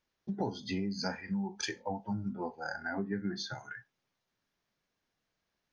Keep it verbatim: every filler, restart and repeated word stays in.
Později zahynul při automobilové nehodě v Missouri.